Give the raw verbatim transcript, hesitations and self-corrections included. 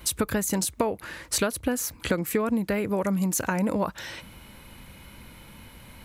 på Christiansborg Slotsplads klokken fjorten i dag, hvor der med hendes egne ord